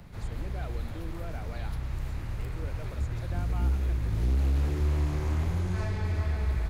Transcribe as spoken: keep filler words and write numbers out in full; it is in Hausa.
sanye da wandon ruwa rawaya da ya dora kafarsa ta dama akan